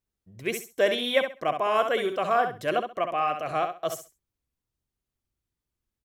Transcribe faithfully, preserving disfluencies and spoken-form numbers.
द्विस्तरीयप्रपातयुतः जलप्रपातः अस्ति।